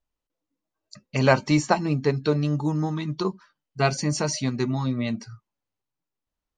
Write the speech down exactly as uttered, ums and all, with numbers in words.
El artista no intentó en ningún momento dar sensación de movimiento.